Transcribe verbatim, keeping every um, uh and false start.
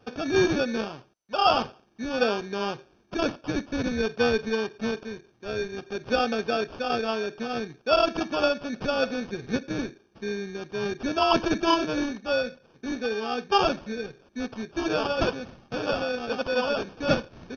No, no, no, you don't know. Just keep putting your baby or pussy in your pajamas outside all the time. Don't you put on some charges and hippie in the bed. You know what you're doing in these beds? These are like bugs here. You can do that.